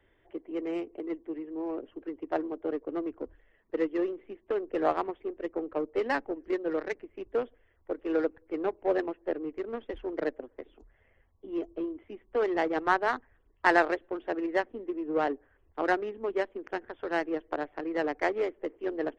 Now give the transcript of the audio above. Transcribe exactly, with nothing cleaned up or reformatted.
que tiene en el turismo su principal motor económico. Pero yo insisto en que lo hagamos siempre con cautela, cumpliendo los requisitos, porque lo que no podemos permitirnos es un retroceso. Y, e insisto en la llamada a la responsabilidad individual. Ahora mismo ya sin franjas horarias para salir a la calle, a excepción de las